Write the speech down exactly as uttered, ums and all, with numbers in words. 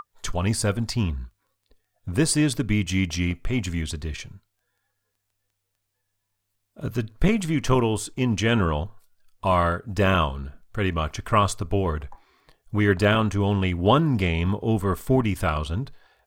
twenty seventeen. This is the B G G PageViews edition. Uh, the page view totals in general are down pretty much across the board. We are down to only one game over forty thousand,